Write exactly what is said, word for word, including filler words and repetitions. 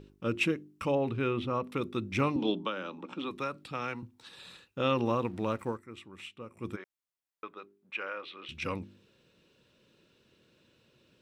a chick called his outfit the Jungle Band, because at that time, uh, a lot of black orchestras were stuck with the idea that jazz is jungle.